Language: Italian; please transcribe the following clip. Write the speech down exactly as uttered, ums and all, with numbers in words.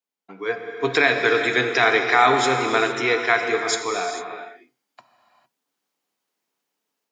potrebbero diventare causa di malattie cardiovascolari.